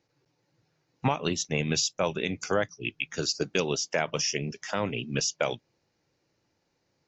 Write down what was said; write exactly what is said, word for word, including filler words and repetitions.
Motley's name is spelled incorrectly because the bill establishing the county misspelled.